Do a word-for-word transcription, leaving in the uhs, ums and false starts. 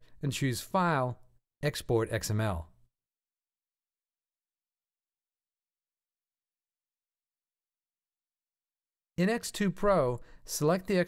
and choose File, Export X M L. In X two Pro, select the